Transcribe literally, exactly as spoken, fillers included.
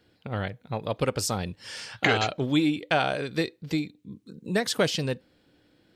All right. I'll, I'll put up a sign. Good. Uh, we, uh, the, the next question that